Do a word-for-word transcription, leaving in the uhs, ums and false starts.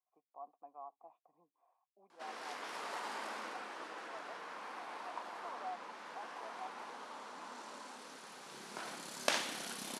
szippant meg a testem, így úgy reagáltam.